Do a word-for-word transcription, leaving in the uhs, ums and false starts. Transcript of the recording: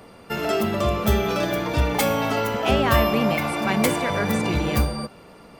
A I remix by Mister Earth Studio.